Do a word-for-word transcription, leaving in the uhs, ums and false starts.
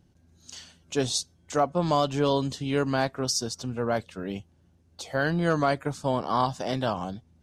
Just drop a module into your macro system directory, turn your microphone off and on,